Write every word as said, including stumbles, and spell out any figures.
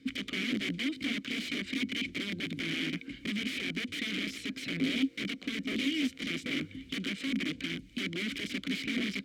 Така доста красив Friedrich August Bayer w Warszawie przyjechał z Saksonii do Kławoli jest Drezna. Jego fabryka, jedna wówczas określona